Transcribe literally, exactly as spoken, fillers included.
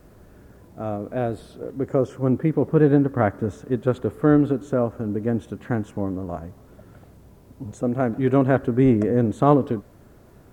Uh, as because when people put it into practice, it just affirms itself and begins to transform the life. And sometimes you don't have to be in solitude.